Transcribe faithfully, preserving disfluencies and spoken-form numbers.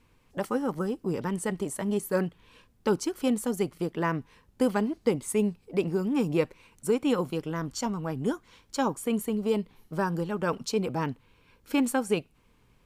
đã phối hợp với Ủy ban nhân dân thị xã Nghi Sơn tổ chức phiên giao dịch việc làm, tư vấn tuyển sinh, định hướng nghề nghiệp, giới thiệu việc làm trong và ngoài nước cho học sinh, sinh viên và người lao động trên địa bàn. Phiên giao dịch